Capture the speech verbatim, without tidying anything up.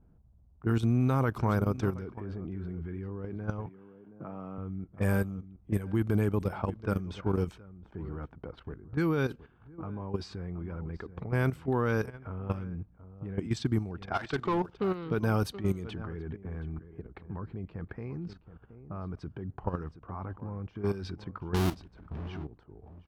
There's not a client out there that isn't using video right now. Um, and, you know, we've been able to help them sort of figure out the best way to do it. I'm always saying we got to make a plan for it. Um, you know, it used to be more tactical, but now it's being integrated in, you know, marketing campaigns. Um, it's a big part of product launches. It's a great visual tool.